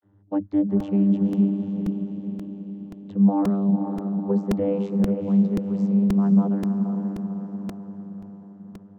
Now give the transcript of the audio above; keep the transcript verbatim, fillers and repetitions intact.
What did the change mean? Tomorrow was the day she had appointed to receive my mother.